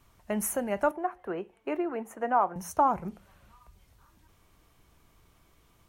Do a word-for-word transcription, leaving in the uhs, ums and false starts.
Yn syniad ofnadwy i rywun sydd yn ofn storm.